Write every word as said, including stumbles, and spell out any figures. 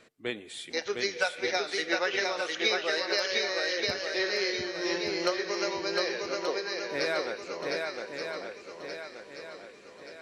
Benissimo. E tutti i trafficanti che facevano schifo non li potevo vedere.